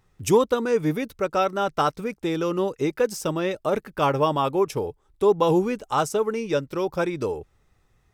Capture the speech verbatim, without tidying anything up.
જો તમે વિવિધ પ્રકારના તાત્ત્વિક તેલોનો એક જ સમયે અર્ક કાઢવા માગો છો, તો બહુવિધ આસવણી યંત્રો ખરીદો.